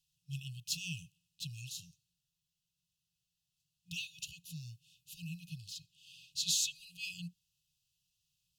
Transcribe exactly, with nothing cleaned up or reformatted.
men inviterer til måltid. Det er udtryk for, for en anerkendelse. Så Simon var en